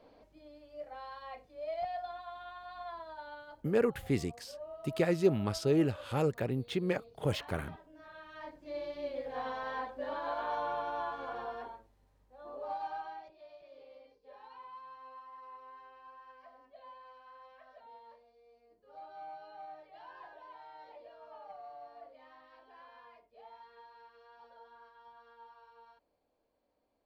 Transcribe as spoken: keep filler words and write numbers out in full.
مےٚ روٚٹ فزکس تکیاز مسائل حل کرٕنۍ چھ مےٚ خۄش کران۔